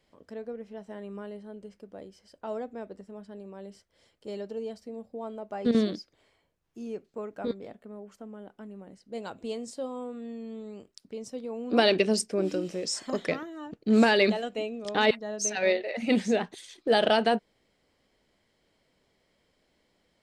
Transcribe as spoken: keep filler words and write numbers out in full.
Creo que prefiero hacer animales antes que países. Ahora me apetece más animales, que el otro día estuvimos jugando a Mm, países y por mm. cambiar, que me gustan más animales. Venga, pienso, mm, pienso yo Vale, uno. empiezas tú entonces. Ok. Ya Vale. lo tengo, Ay, ya lo vamos a tengo. ver. O sea, la rata